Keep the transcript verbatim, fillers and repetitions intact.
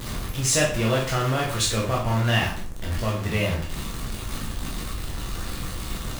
He set the electron microscope up on that and plugged it in.